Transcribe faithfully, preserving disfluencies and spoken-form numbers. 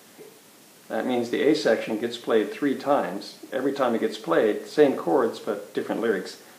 That means the A section gets played three times. Every time it gets played, same chords but different lyrics.